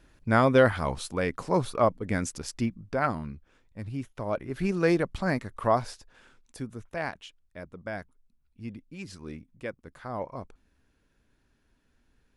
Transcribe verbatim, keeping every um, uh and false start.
Now their house lay close up against a steep down, and he thought if he laid a plank across to the thatch at the back, he'd easily get the cow up.